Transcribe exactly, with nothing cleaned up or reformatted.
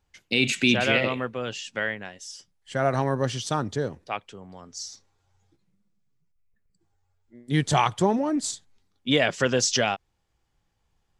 H B J. Shout out Homer Bush. Very nice. Shout out Homer Bush's son, too. Talked to him once. You talked to him once? Yeah, for this job.